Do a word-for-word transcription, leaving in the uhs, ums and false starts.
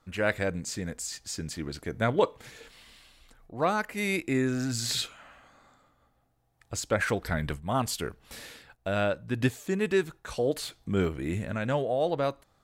Jack hadn't seen it since he was a kid. Now, look, Rocky is a special kind of monster. Uh, the definitive cult movie, and I know all about